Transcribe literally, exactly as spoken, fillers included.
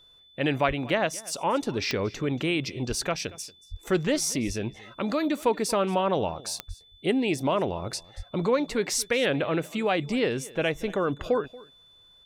and inviting guests onto the show to engage in discussions. For this season, I'm going to focus on monologues. In these monologues, I'm going to expand on a few ideas that I think are important.